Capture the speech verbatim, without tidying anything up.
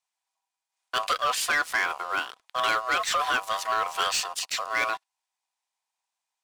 And a survey of the rat, and I mentioned have these motivations to read it.